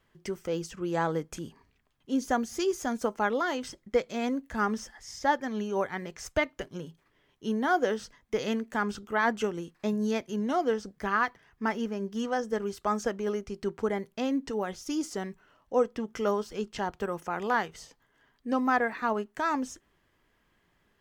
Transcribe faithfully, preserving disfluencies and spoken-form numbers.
to face reality. In some seasons of our lives, the end comes suddenly or unexpectedly. In others, the end comes gradually, and yet in others, God might even give us the responsibility to put an end to our season or to close a chapter of our lives. No matter how it comes,